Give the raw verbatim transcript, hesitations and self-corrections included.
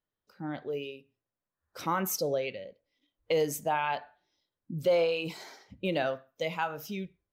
currently constellated is that they, you know, they have a few